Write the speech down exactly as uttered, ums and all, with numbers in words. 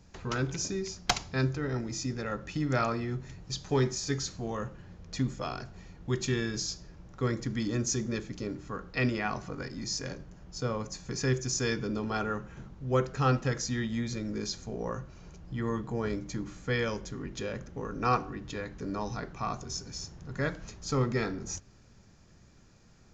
parentheses, enter, and we see that our p-value is zero point six four two five, which is going to be insignificant for any alpha that you set. So it's safe to say that no matter what context you're using this for, you're going to fail to reject or not reject the null hypothesis. Okay? So again, it's